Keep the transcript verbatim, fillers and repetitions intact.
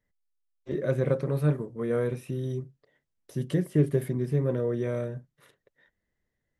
Eh, Hace rato no salgo. Voy a ver si, sí que si este fin de semana voy a,